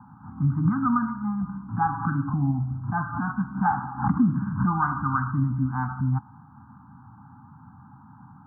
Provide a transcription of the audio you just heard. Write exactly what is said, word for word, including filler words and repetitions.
And to give them a nickname, that's pretty cool. That's that's a step in the right direction if you ask me.